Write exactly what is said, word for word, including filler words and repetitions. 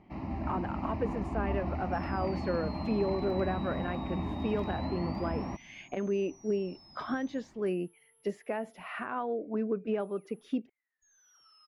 on the opposite side of, of a house or a field or whatever, and I could feel that beam of light. And we we consciously discussed how we would be able to keep